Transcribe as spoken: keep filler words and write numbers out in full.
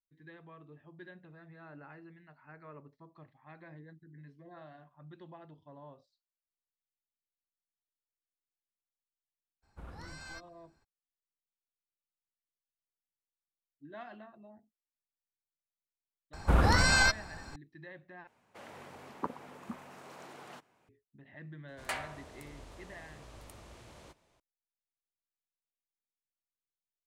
ابتدائي برضه الحب ده انت فاهم، هي لا عايزه منك حاجه ولا بتفكر في حاجه، هي انت بالنسبه لها حبيتوا بعض وخلاص. بالظبط. لا لا لا. لا انا في الابتدائي يعني الابتدائي بتاعي بنحب ما- ماده ايه كده يعني.